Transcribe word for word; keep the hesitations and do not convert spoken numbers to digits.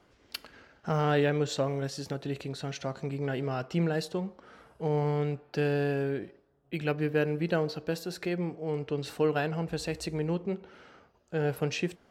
Äh, ja, ich muss sagen, es ist natürlich gegen so einen starken Gegner immer eine Teamleistung. Und äh, ich glaube, wir werden wieder unser Bestes geben und uns voll reinhauen für sechzig Minuten äh, von Shift.